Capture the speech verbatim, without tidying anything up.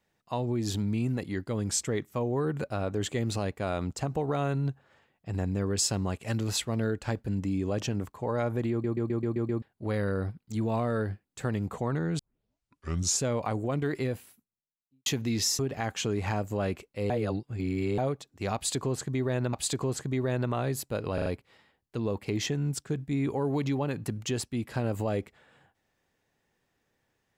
always mean that you're going straight forward. Uh, there's games like um, Temple Run, and then there was some like Endless Runner type in the Legend of Korra video where you are turning corners. And so I wonder if each of these would actually have like a layout. The obstacles could be random. Obstacles could be randomized, but like the locations could be, or would you want it to just be kind of like